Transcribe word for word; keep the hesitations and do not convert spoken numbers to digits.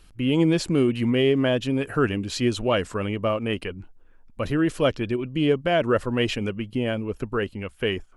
Being in this mood, you may imagine it hurt him to see his wife running about naked, but he reflected it would be a bad reformation that began with the breaking of faith.